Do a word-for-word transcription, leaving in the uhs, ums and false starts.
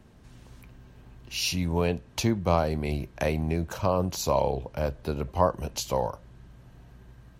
She went to buy me a new console at the department store.